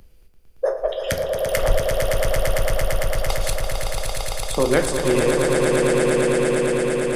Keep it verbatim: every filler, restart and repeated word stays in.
So let's create